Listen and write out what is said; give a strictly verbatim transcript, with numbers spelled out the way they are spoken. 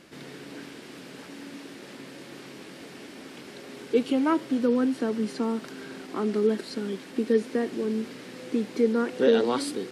It cannot be the ones that we saw on the left side, because that one, they did not... Wait, I lost it.